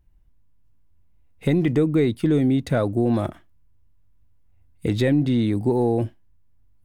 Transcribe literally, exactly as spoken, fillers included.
Hendu doggay kilomita goma e njamdi go'o